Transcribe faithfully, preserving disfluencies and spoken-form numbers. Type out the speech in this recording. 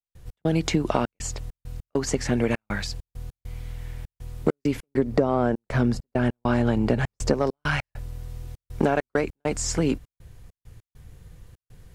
twenty-second of August, oh six hundred hours. Rosy-fingered dawn comes to Dino Island, and I'm still alive. Not a great night's sleep.